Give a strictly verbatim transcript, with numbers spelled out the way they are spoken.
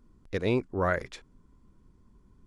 It ain't right.